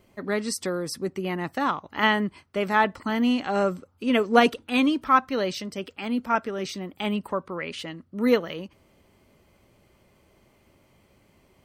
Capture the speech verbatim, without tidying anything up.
It registers with the N F L, and they've had plenty of, you know, like any population, take any population in any corporation, really.